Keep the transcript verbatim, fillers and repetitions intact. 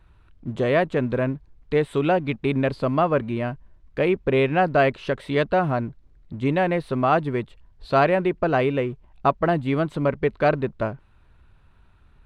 ਜਯਾ ਚੰਦਰਨ ਤੇ ਸੁਲਾਗਿੱਟੀ ਨਰਸੱਮਾ ਵਰਗੀਆਂ ਕਈ ਪ੍ਰੇਰਣਾਦਾਇਕ ਸ਼ਖਸੀਅਤਾਂ ਹਨ, ਜਿਨ੍ਹਾਂ ਨੇ ਸਮਾਜ ਵਿੱਚ ਸਾਰਿਆਂ ਦੀ ਭਲਾਈ ਲਈ ਆਪਣਾ ਜੀਵਨ ਸਮਰਪਿਤ ਕਰ ਦਿੱਤਾ।